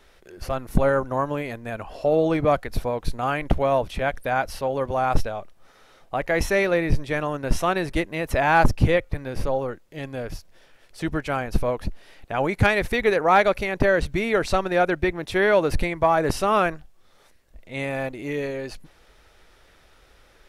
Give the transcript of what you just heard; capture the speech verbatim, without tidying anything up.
sun flare normally, and then holy buckets, folks, nine twelve, check that solar blast out. Like I say, ladies and gentlemen, the sun is getting its ass kicked in the solar in the supergiants, folks. Now we kind of figured that Rigel Cantaris B or some of the other big material that's came by the sun and is